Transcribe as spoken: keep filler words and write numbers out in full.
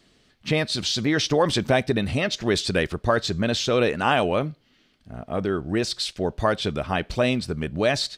Chance of severe storms, in fact, an enhanced risk today for parts of Minnesota and Iowa. Uh, other risks for parts of the high plains, the Midwest,